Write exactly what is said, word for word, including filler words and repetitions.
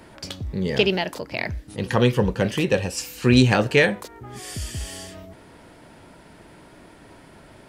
yeah. getting medical care. And coming from a country that has free healthcare,